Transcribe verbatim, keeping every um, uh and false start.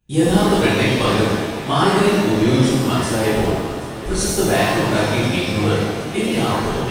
യഥാർത്ഥ വെണ്ണയ്ക്ക് പകരം മാർഗരീൻ ഉപയോഗിച്ചു മനസ്സിലായപ്പോൾ പ്രശസ്ത ബാങ്ക് ഉണ്ടാക്കിയിരിക്കുന്നത് എനിക്ക് ആർക്കും